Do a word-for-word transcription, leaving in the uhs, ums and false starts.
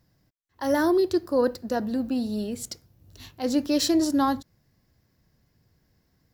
Allow me to quote W B Yeats, "Education is not